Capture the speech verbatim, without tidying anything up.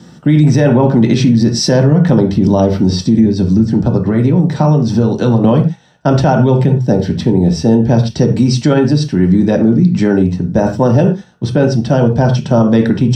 Greetings and welcome to Issues Etc., coming to you live from the studios of Lutheran Public Radio in Collinsville, Illinois. I'm Todd Wilkin. Thanks for tuning us in. Pastor Ted Giese joins us to review that movie, Journey to Bethlehem. We'll spend some time with Pastor Tom Baker teaching